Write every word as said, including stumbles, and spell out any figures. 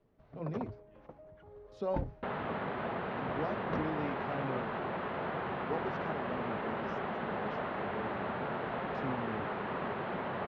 Oh, neat. So, what really kind of what was kind of one of your biggest inspirations for Doja to